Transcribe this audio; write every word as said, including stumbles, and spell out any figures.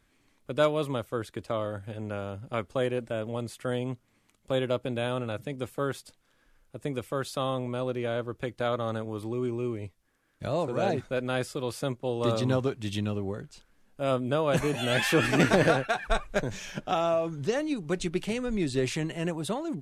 But that was my first guitar, and uh, I played it, that one string, played it up and down, and I think the first I think the first song melody I ever picked out on it was Louie Louie. Oh, so right. That, that nice little simple... Did um, you know the Did you know the words? Um, no, I didn't, actually. um, then you, But you became a musician, and it was only